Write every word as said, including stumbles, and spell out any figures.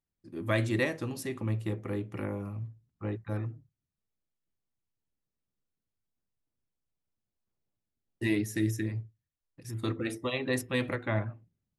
Vai direto? Eu não sei como é que é pra ir pra, pra Itália. Sei, sei, sei. Se for pra Espanha, da Espanha pra cá.